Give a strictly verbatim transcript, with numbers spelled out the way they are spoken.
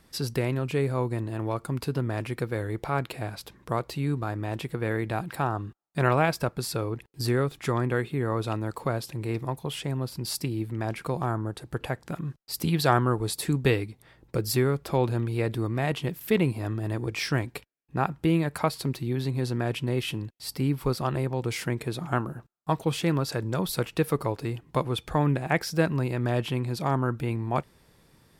This is Daniel J. Hogan, and welcome to the Magic of Eri podcast, brought to you by magic of eri dot com. In our last episode, Zeroth joined our heroes on their quest and gave Uncle Shameless and Steve magical armor to protect them. Steve's armor was too big, but Zeroth told him he had to imagine it fitting him and it would shrink. Not being accustomed to using his imagination, Steve was unable to shrink his armor. Uncle Shameless had no such difficulty, but was prone to accidentally imagining his armor being much